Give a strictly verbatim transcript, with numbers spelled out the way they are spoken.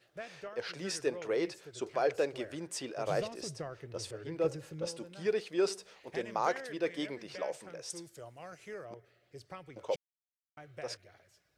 Er schließt den Trade, sobald dein Gewinnziel erreicht ist. Das verhindert, dass du gierig wirst und den Markt wieder gegen dich laufen lässt. Das